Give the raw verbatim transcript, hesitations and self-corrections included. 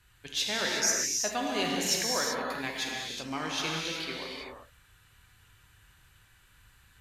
but cherries have only a historical connection with the maraschino liqueur.